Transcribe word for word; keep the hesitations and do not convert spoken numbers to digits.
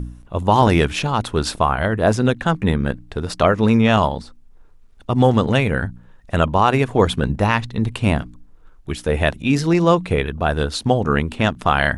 A volley of shots was fired as an accompaniment to the startling yells. A moment later, and a body of horsemen dashed into camp, which they had easily located by the smoldering campfire.